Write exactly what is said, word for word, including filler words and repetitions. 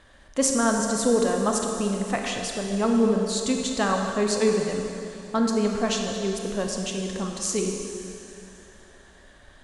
This man's disorder must have been infectious when the young woman stooped down close over him, under the impression that he was the person she had come to see.